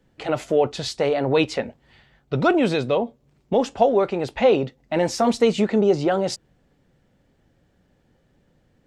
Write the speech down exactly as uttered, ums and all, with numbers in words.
can afford to stay and wait in. The good news is though, most poll working is paid, and in some states you can be as young as